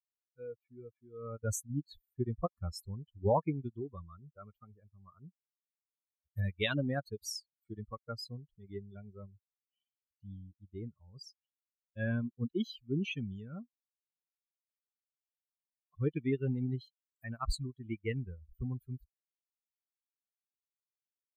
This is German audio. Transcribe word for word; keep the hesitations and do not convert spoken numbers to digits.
äh, für, für das Lied für den Podcast-Hund, Walking the Dobermann. Damit fange ich einfach mal an. Äh, gerne mehr Tipps für den Podcast-Hund. Mir gehen langsam die Ideen aus. Ähm, und ich wünsche mir, heute wäre nämlich eine absolute Legende, fünfundfünfzig